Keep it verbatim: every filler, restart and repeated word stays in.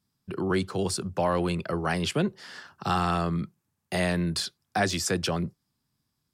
recourse borrowing arrangement. Um, and as you said, John,